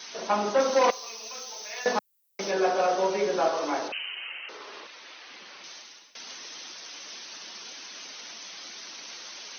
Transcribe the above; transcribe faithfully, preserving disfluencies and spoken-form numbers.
हम सबको अल्लाह ताला तौफीक अता फरमाए।